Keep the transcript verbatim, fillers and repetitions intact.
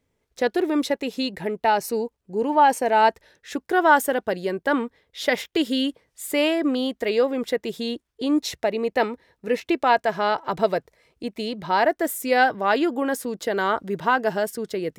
चतुर्विंशतिः घण्टासु गुरुवासरात् शुक्रवासरपर्यन्तं षष्टिः से.मी. त्रयोविंशतिः इञ्च् परिमितं वृष्टिपातः अभवत् इति भारतस्य वायुगुणसूचना विभागः सूचयति।